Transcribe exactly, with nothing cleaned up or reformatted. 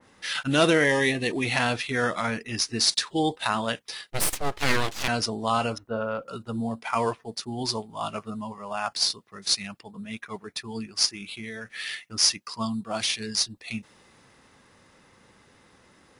Another area that we have here are, is this tool palette. This tool palette has a lot of the, the more powerful tools. A lot of them overlap. So for example, the makeover tool you'll see here. You'll see clone brushes and paint